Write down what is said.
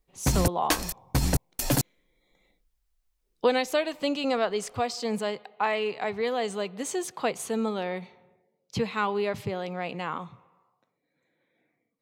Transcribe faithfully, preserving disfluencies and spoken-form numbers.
so long. When I started thinking about these questions, I, I, I realized, like, this is quite similar to how we are feeling right now.